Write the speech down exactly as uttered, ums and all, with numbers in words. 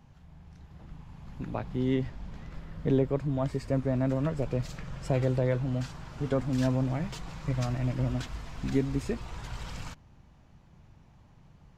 বাকী এই লেকত সোমোৱা চিষ্টেমটো এনেধৰণৰ যাতে চাইকেল টাইকেলসমূহ ভিতৰত সোমিয়াব নোৱাৰে সেইকাৰণে এনেধৰণৰ গেট দিছে